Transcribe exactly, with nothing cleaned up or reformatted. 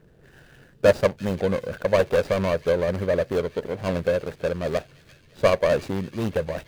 tässä niin kuin ehkä vaikea sanoa, että jollain hyvällä tietoturvan hallintajärjestelmällä saataisiin liikevaihto